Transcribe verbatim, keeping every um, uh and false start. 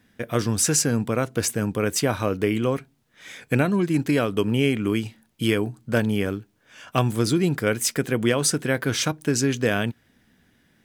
ajunsese împărat peste împărăția Haldeilor, în anul dintâi al domniei lui, eu, Daniel, am văzut din cărți că trebuiau să treacă șaptezeci de ani